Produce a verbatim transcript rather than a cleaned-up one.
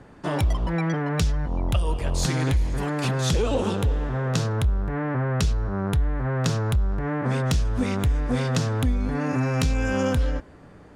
Oh, oh, got sick of the fucking chill. We, we, we, we.